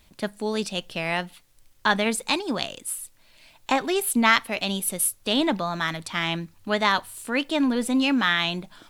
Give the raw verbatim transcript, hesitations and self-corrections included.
to fully take care of others anyways. At least not for any sustainable amount of time without freaking losing your mind